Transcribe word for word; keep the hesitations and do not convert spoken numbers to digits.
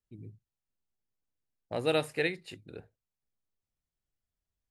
gibi. Hazar askere gidecek dedi.